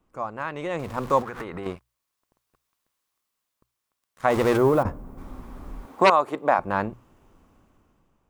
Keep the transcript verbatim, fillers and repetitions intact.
ก่อนหน้านี้ก็ยังเห็นทำตัวปกติดีใครจะไปรู้ล่ะพวกเราคิดแบบนั้น